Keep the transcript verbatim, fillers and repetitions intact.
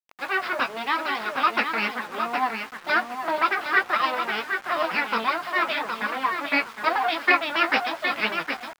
แล้วเราทำแบบนี้ได้ไงเราจะได้จับปลาสองตัวแล้วมึงไม่ต้องโทษตัวเองเลยนะมึงเอาแต่เรื่องข้อเดียวของน้องโยมแล้วมึงมีข้อดีมากกว่า